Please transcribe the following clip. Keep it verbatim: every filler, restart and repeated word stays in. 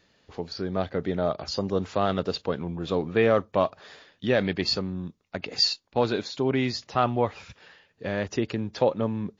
obviously Maka being a, a Sunderland fan, a disappointing result there, but yeah, maybe some, I guess, positive stories. Tamworth uh, taking Tottenham